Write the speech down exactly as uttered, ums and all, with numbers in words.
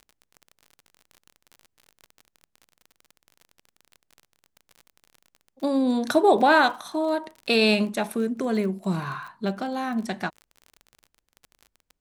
อืมเขาบอกว่าคลอดเองจะฟื้นตัวเร็วกว่าแล้วก็ร่างจะกลับ